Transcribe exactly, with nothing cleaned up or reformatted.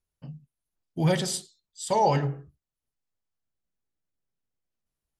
O resto é só óleo.